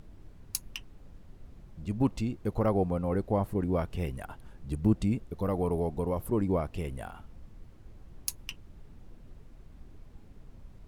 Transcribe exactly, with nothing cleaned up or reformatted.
Djibouti ikoragwo mwena ũrĩkũ wa bũrũri wa Kenya? Djibouti ikoragwo rũgongo rwa bũrũri wa Kenya.